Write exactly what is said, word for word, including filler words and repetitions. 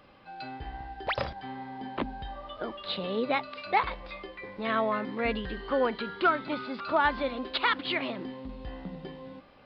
Okay, that's that. Now I'm ready to go into Darkness's closet and capture him.